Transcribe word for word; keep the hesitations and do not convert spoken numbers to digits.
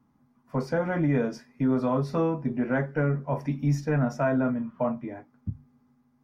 For several years he was also the director of the Eastern Asylum in Pontiac.